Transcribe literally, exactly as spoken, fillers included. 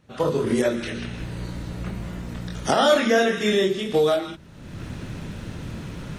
അപ്പുറത്തൊരു റിയാലിറ്റി ഉണ്ട്. ആ റിയാലിറ്റിയിലേക്ക് പോകാൻ